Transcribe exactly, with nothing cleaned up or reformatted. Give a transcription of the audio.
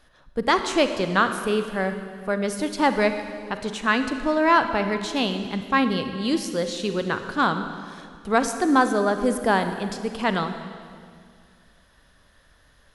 But that trick did not save her, for Mister Tebrick, after trying to pull her out by her chain and finding it useless she would not come, thrust the muzzle of his gun into the kennel.